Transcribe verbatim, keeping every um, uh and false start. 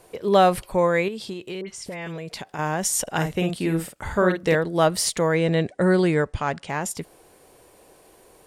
love Corey. He is family to us. I, I think, think you've heard their love story in an earlier podcast. If